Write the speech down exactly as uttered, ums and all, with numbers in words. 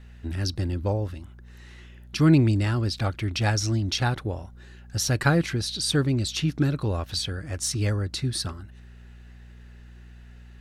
and has been evolving. Joining me now is Doctor Jasleen Chatwal, a psychiatrist serving as Chief Medical Officer at Sierra Tucson.